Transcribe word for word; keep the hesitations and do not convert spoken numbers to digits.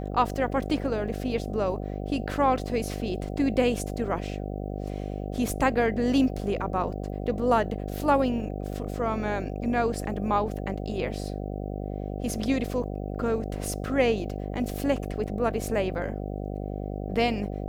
After a particularly fierce blow, he crawled to his feet, too dazed to rush. He staggered limply about, the blood flowing f- from um, nose and mouth and ears. His beautiful coat sprayed and flecked with bloody slaver. Then,